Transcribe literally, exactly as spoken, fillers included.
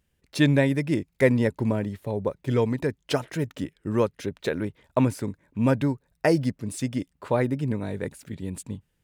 ꯆꯦꯟꯅꯥꯏꯗꯒꯤ ꯀꯟꯌꯥꯀꯨꯃꯥꯔꯤ ꯐꯥꯎꯕ kilometre ꯆꯥꯇ꯭ꯔꯦꯠꯀꯤ road trip ꯆꯠꯂꯨꯏ ꯑꯃꯁꯨꯡ ꯃꯗꯨ ꯑꯩꯒꯤ ꯄꯨꯟꯁꯤꯒꯤ ꯈ꯭ꯋꯥꯏꯗꯒꯤ ꯅꯨꯡꯉꯥꯏꯕ ꯑꯦꯛꯁꯄꯤꯔꯤꯌꯦꯟꯁꯅꯤ꯫